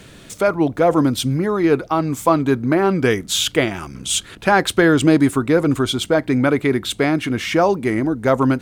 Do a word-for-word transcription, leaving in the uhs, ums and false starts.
Federal government's myriad unfunded mandates scams. Taxpayers may be forgiven for suspecting Medicaid expansion a shell game or government